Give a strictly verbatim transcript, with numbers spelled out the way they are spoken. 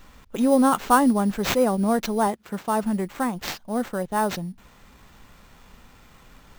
but you will not find one for sale nor to let for five hundred francs, or for a thousand.